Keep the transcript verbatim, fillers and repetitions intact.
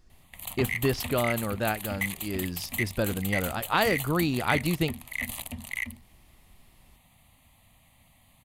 if this gun or that gun is is better than the other. I, I agree. I do think